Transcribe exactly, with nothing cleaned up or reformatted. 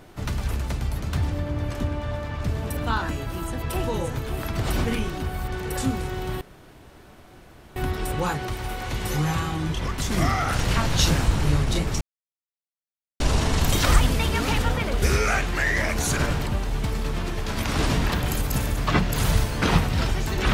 Five, four, three, two, one. Round two. Capture the objective. Tightening your capabilities. Let me answer.